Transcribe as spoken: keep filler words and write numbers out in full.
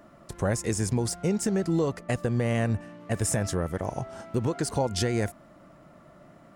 Press is his most intimate look at the man at the center of it all. The book is called J F